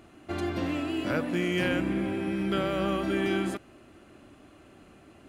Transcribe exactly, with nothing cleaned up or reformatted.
At the end of his